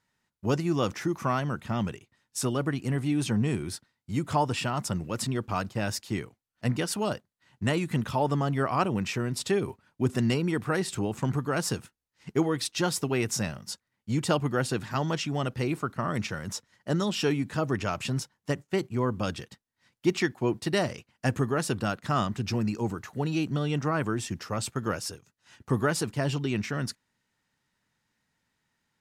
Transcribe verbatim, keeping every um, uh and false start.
Whether you love true crime or comedy, celebrity interviews or news, you call the shots on what's in your podcast queue. And guess what? Now you can call them on your auto insurance too, with the Name Your Price tool from Progressive. It works just the way it sounds. You tell Progressive how much you want to pay for car insurance, and they'll show you coverage options that fit your budget. Get your quote today at Progressive dot com to join the over twenty-eight million drivers who trust Progressive. Progressive Casualty Insurance.